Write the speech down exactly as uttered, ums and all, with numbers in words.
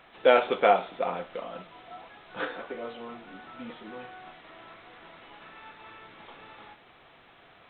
That's the fastest I've gone. I think I was running decently.